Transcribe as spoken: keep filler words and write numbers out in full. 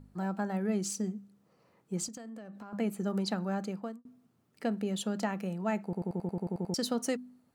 然后要搬来瑞士，也是真的八辈子都没想过要结婚，更别说嫁给外国。是说最